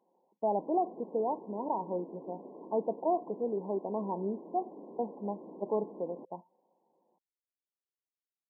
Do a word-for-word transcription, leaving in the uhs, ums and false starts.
Peale põletisse ja akna ärahoidmise aitab kookosõli hoida naha niisse, pehme ja kortsu võtta.